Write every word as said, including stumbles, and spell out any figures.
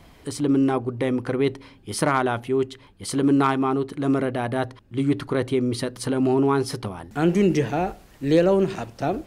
እስልምና ጉዳይ ምክር ቤት የሥራ ኃላፊዎች የእስልምና ሃይማኖት ለመረዳዳት ልዩ ትኩረት የሚሰጥ ስለመሆኑ አንስተዋል። አንዱን ድሃ ሌላውን ሀብታም